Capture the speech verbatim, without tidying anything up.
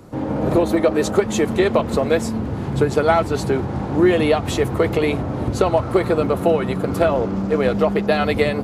Of course, we've got this quick shift gearbox on this, so it allows us to really upshift quickly, somewhat quicker than before. And you can tell, here we are, drop it down again.